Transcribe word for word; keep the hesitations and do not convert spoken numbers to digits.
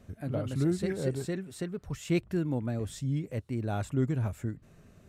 Altså, Lars Løkke, selv, selv, selve projektet må man jo sige, at det er Lars Løkke, der har født